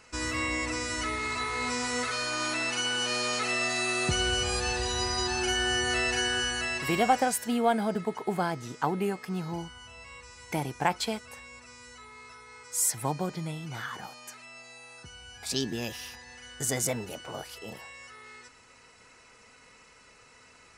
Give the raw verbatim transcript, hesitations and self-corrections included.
Vydavatelství One Hot Book uvádí audioknihu Terry Pratchett Svobodný národ. Příběh ze země plochy.